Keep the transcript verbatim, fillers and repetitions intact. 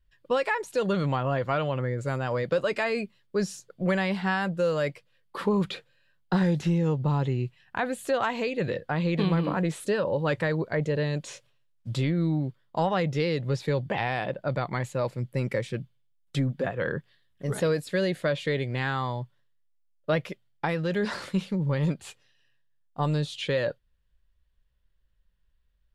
like, I'm still living my life. I don't want to make it sound that way. But, like, I was, when I had the, like, quote, ideal body, I was still, I hated it. I hated mm-hmm. my body still. Like, I, I didn't do, all I did was feel bad about myself and think I should do better. And right. so it's really frustrating now. Like, I literally went on this trip